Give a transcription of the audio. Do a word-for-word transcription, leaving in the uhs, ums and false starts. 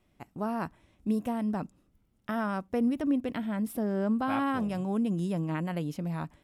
ว่ามีการแบบอ่าเป็นวิตามินเป็นอาหารเสริมบ้างอย่างงู้นอย่างนี้อย่างนั้นอะไรอย่างนี้ใช่ไหมคะ